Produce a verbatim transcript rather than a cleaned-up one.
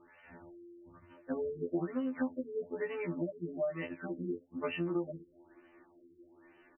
Oyunun çok büyük bir başında da